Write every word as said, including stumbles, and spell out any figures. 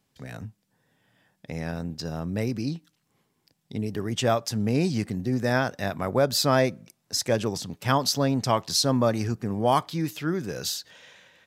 man. And uh, maybe you need to reach out to me. You can do that at my website, schedule some counseling, talk to somebody who can walk you through this.